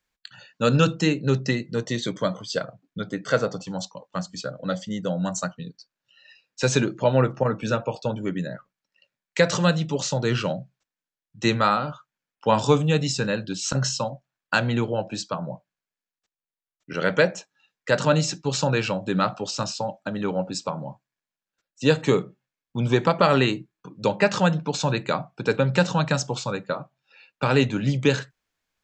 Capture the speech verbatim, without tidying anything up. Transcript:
Non, notez, notez, notez ce point crucial. Notez très attentivement ce point crucial. On a fini dans moins de cinq minutes. Ça, c'est le, probablement le point le plus important du webinaire. quatre-vingt-dix pour cent des gens démarrent pour un revenu additionnel de cinq cents à mille euros en plus par mois. Je répète, quatre-vingt-dix pour cent des gens démarrent pour cinq cents à mille euros en plus par mois. C'est-à-dire que vous ne devez pas parler, dans quatre-vingt-dix pour cent des cas, peut-être même quatre-vingt-quinze pour cent des cas, parler de liberté